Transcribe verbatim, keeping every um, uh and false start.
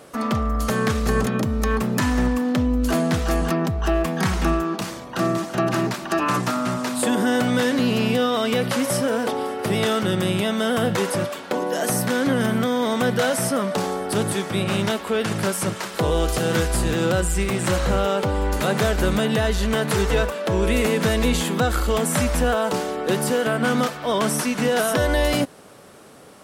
تو هنمنی یا یکی تر پیانمه ما بیتر و دست من نام دستم تا تو بینه کل کسم خاطرت عزیز هر و گردم لجنه تو دیا بوری بنیش و خاصی تر اترنم آسی دیا